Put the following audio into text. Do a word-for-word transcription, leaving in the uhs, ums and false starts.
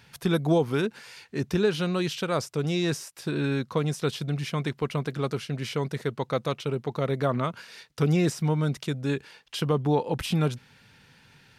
w tyle głowy. Tyle, że no jeszcze raz, to nie jest koniec lat siedemdziesiątych, początek lat osiemdziesiątych, epoka Thatcher, epoka Reagana. To nie jest moment, kiedy trzeba było obcinać